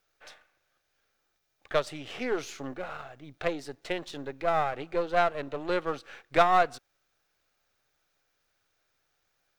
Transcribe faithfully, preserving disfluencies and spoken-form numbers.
Because he hears from God. He pays attention to God. He goes out and delivers God's